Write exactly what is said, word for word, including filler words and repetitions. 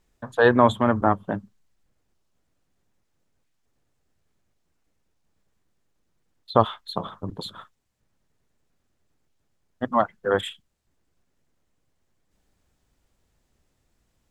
سيدنا عثمان بن عفان. صح صح، انت صح. اتنين واحد يا باشا.